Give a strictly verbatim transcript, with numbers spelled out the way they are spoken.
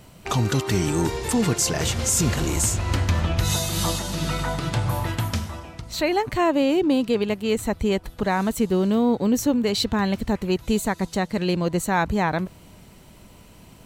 com.au forward slash sinhalese ශ්‍රී ලංකාවේ මේ ගෙවිලගේ සතියත් පුරාම සිදුවුණු උණුසුම් දේශපාලනික තත්ත්වවිත්ති සාකච්ඡා කරලීම උදෙසා අපි ආරම්භ